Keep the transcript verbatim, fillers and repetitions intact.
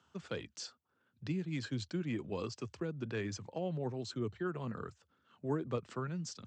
The Fates. Deities whose duty it was to thread the days of all mortals who appeared on earth, were it but for an instant.